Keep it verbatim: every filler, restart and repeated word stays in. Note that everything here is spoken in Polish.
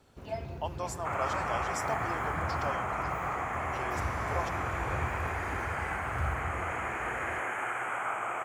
On doznał wrażenia, że stopy jego puszczają kurz, że jest groźny.